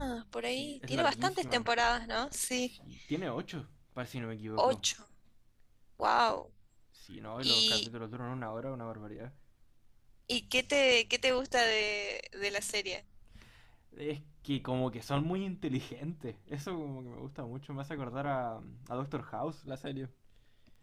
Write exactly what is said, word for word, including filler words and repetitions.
Ah, por Sí, ahí. es Tiene bastantes larguísima. temporadas, ¿no? Sí. Sí, tiene ocho, parece si no me equivoco. Ocho. Wow. Sí, no, y los ¿Y, capítulos duran una hora, una barbaridad. y qué te, qué te gusta de, de la serie? Es que como que son muy inteligentes. Eso como que me gusta mucho. Me hace acordar a, a Doctor House, la serie.